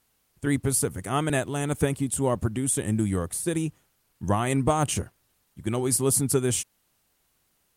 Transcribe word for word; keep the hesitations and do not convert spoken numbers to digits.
three Pacific. I'm in Atlanta. Thank you to our producer in New York City, Ryan Botcher. You can always listen to this show